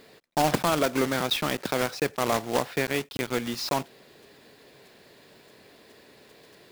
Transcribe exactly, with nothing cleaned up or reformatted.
Enfin, l'agglomération est traversée par la voie ferrée qui relie Centre